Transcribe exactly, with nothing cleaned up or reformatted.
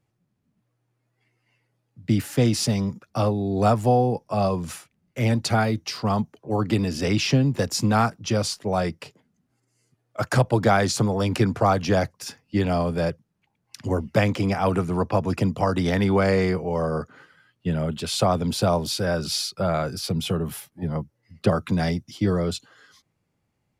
be facing a level of anti-Trump organization that's not just like a couple guys from the Lincoln Project, you know, that were banking out of the Republican Party anyway, or, you know, just saw themselves as uh, some sort of, you know, Dark Knight heroes.